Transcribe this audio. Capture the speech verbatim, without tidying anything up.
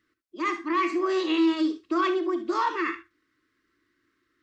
Я спрашиваю, эй, кто-нибудь дома?